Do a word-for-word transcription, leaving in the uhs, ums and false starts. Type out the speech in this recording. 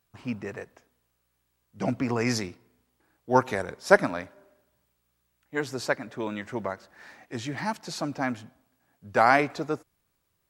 He did it. Don't be lazy. Work at it. Secondly, here's the second tool in your toolbox, is you have to sometimes die to the